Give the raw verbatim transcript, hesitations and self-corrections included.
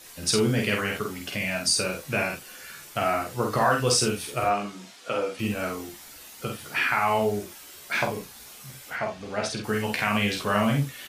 And so we make every effort we can so that uh, regardless of, um, of, you know, of how, how, how the rest of Greenville County is growing,